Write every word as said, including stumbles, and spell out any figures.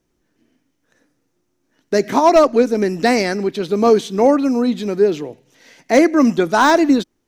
They caught up with him in Dan, which is the most northern region of Israel. Abram divided his